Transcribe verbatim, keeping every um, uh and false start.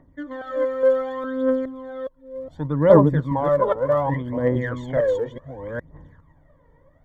So the relative minor are only major stresses.